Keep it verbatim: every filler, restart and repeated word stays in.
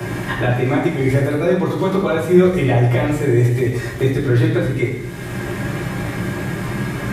la temática que se ha tratado y por supuesto cuál ha sido el alcance de este, de este proyecto, así que